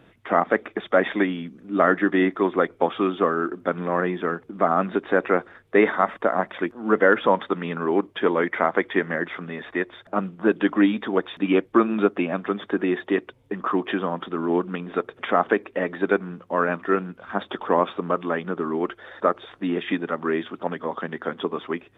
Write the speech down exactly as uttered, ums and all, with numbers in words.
traffic, especially larger vehicles like buses or bin lorries or vans, et cetera, they have to actually reverse onto the main road to allow traffic to emerge from the estates. And the degree to which the aprons at the entrance to the estate encroaches onto the road means that traffic exiting or entering has to cross the midline of the road. That's the issue that I've raised with Donegal County Council this week.